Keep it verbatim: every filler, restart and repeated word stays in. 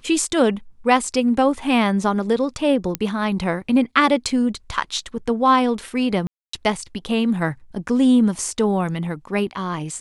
She stood, resting both hands on a little table behind her in an attitude touched with the wild freedom which best became her, a gleam of storm in her great eyes.